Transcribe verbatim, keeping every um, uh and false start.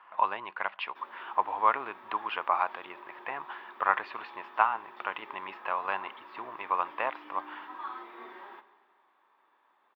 Олені Кравчук. Обговорили дуже багато різних тем про ресурсні стани, про рідне місто Олени Ізюм і волонтерство.